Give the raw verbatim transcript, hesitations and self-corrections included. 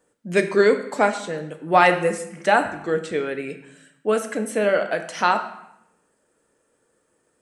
The group questioned why this death gratuity was considered a top